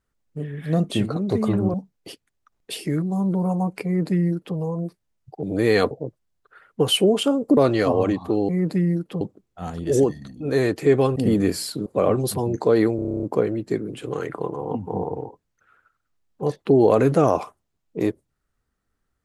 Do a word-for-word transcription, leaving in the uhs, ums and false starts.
えーなんていう監自分で言う督。のは、ヒヒューマンドラマ系で言うとなんかね、やっぱ、まあ、ショーシャンクラには割あと、系で言うと、あ、ああ、いいですお、ね。ね、定番キーでうん。すから、あれも3回、よんかい見てるんじゃないかな。うんうんうん。あと、あれだ。えっ